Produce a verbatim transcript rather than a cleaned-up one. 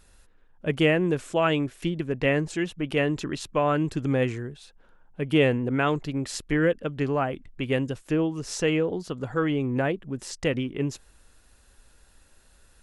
Again, the flying feet of the dancers began to respond to the measures. Again, the mounting spirit of delight began to fill the sails of the hurrying night with steady inspiration.